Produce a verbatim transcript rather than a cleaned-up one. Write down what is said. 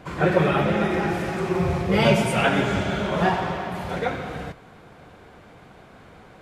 اركب العربية ماشي. اركب